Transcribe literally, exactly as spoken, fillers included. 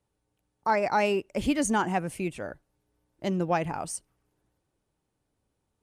I, I, he does not have a future in the White House.